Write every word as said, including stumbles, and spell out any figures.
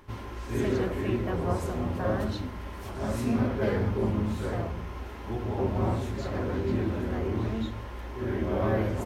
Seja feita a vossa vontade, assim na terra como no céu. O pão nosso de cada dia nos dai hoje, perdoai